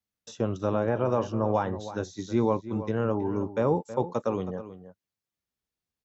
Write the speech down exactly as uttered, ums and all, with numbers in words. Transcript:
de la Guerra dels Nou Anys decisiu al continent europeu fou Catalunya.